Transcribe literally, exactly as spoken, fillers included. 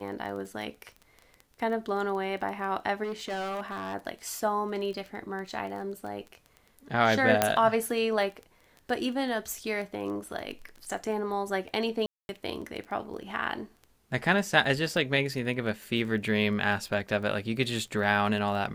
and I was like kind of blown away by how every show had like so many different merch items, like oh, shirts, obviously, like, but even obscure things like stuffed animals, like anything you could think they probably had. That kind of sound, it just like makes me think of a fever dream aspect of it. Like you could just drown in all that